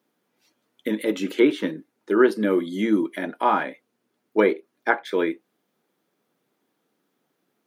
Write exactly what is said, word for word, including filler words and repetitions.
In education, there is no you and I. Wait, actually...